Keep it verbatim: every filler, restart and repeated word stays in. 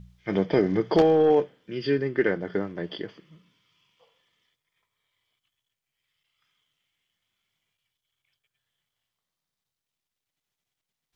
あの、多分向こうにじゅうねんぐらいはなくならない気がする。